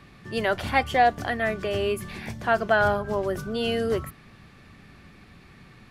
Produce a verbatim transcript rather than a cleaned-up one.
you know, catch up on our days, talk about what was new,